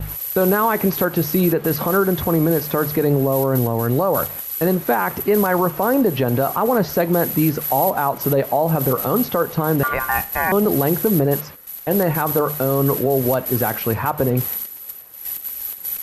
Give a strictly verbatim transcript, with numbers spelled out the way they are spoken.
So now I can start to see that this one hundred twenty minutes starts getting lower and lower and lower. And in fact, in my refined agenda, I want to segment these all out so they all have their own start time, they have their own length of minutes, and they have their own, well, what is actually happening.